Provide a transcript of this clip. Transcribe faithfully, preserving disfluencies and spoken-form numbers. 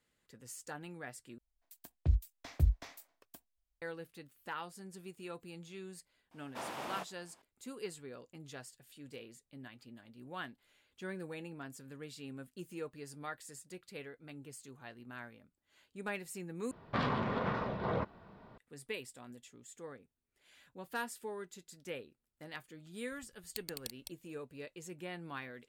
to the stunning rescue. Airlifted thousands of Ethiopian Jews, known as falashas, to Israel in just a few days in nineteen ninety-one, during the waning months of the regime of Ethiopia's Marxist dictator Mengistu Haile Mariam. You might have seen the movie. It was based on the true story. Well, fast forward to today, and after years of stability, Ethiopia is again mired